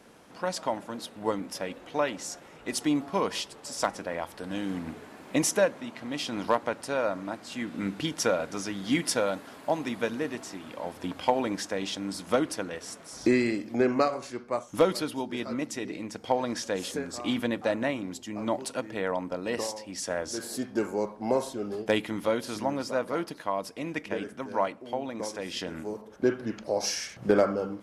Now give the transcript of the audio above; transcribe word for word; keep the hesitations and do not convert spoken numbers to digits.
Press conference won't take place. It's been pushed to Saturday afternoon. Instead, the Commission's rapporteur, Mathieu Mpita, does a U-turn on the validity of the polling stations' voter lists. Voters will be admitted into polling stations even if their names do not appear on the list, he says. They can vote as long as their voter cards indicate the right polling station.